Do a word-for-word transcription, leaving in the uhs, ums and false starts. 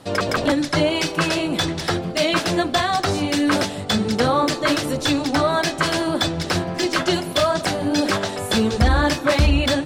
And thinking, thinking about you and all the things that you want to do. Could you do for two? Seem not afraid of